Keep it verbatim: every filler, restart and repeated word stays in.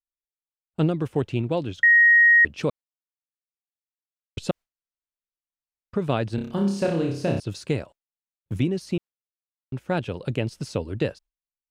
On number fourteen, Welder's good choice. Provides an unsettling sense of scale. Venus seems fragile against the solar disk.